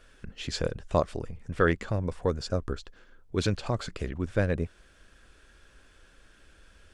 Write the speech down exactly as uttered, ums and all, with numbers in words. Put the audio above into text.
she said, thoughtfully, and very calm before this outburst, was intoxicated with vanity.